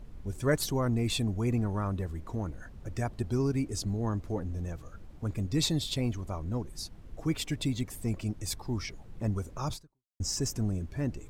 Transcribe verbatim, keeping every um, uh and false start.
With threats to our nation waiting around every corner, adaptability is more important than ever. When conditions change without notice, quick strategic thinking is crucial. And with obstacles consistently impending,